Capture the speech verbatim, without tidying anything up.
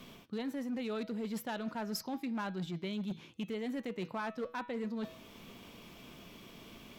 duzentos e sessenta e oito registraram casos confirmados de dengue e trezentos e setenta e quatro apresentam notícias